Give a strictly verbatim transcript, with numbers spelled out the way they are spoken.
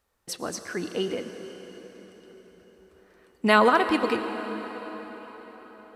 was created. Now, a lot of people get